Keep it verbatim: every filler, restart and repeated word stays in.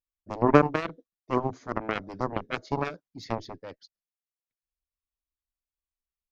de Nuremberg té un format de doble pàgina i sense text.